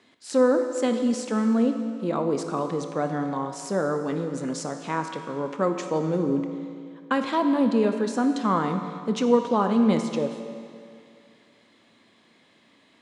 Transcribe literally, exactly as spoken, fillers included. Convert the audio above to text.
"Sir," said he sternly. He always called his brother-in-law sir when he was in a sarcastic or reproachful mood. "I've had an idea for some time that you were plotting mischief."